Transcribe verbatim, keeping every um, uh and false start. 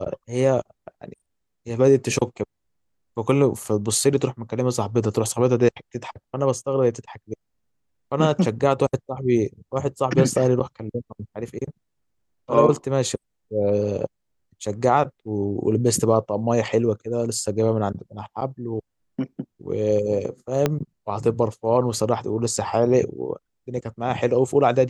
هي يعني هي بدأت تشك. فكل فتبص لي تروح مكلمه صاحبتها، تروح صاحبتها تضحك تضحك، فانا بستغرب هي تضحك ليه. فانا اتشجعت، واحد صاحبي واحد صاحبي يس قال لي روح كلمها مش عارف ايه. فانا اه. قلت ماشي. آه، اتشجعت و- ولبست بقى طقمية حلوه كده لسه جايبها من عند من على الحبل، وفاهم، وحطيت برفان وسرحت، ولسه حالق، والدنيا كانت معايا حلوه قوي في اولى اعدادي.